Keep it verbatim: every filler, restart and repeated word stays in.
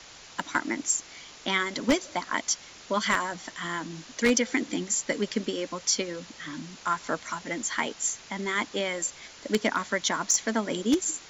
apartments. And with that, we'll have um, three different things that we can be able to um, offer Providence Heights. And that is that we can offer jobs for the ladies,